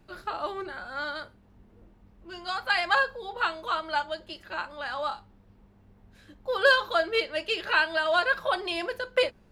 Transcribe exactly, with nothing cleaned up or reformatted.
เขานะมึงเข้าใจมากกูพังความรักมากี่ครั้งแล้วอ่ะกูเลือกคนผิดมากี่ครั้งแล้วว่าถ้าคนนี้มันจะปิด